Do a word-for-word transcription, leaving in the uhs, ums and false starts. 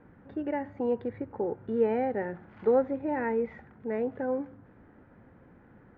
Que gracinha que ficou. E era doze reais, né? Então,